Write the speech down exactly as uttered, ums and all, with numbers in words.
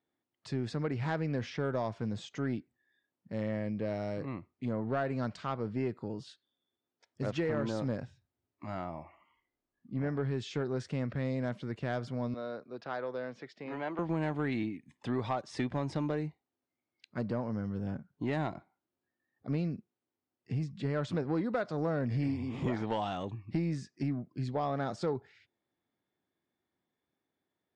to somebody having their shirt off in the street and uh, mm. you know, riding on top of vehicles is J R. Smith. Wow. You remember his shirtless campaign after the Cavs won the, the title there in sixteen? Remember whenever he threw hot soup on somebody? I don't remember that. Yeah. I mean, he's J R. Smith. Well, you're about to learn. He He's wild. He's he he's wilding out. So